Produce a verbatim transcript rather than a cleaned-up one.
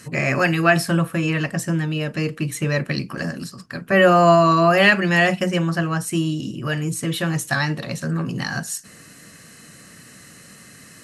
Que, bueno, igual solo fue ir a la casa de una amiga a pedir pizza y ver películas de los Oscar. Pero era la primera vez que hacíamos algo así. Y bueno, Inception estaba entre esas nominadas.